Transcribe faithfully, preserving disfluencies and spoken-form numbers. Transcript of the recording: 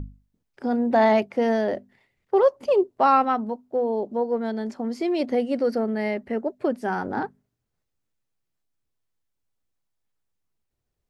근데 그 프로틴 바만 먹고 먹으면은 점심이 되기도 전에 배고프지 않아?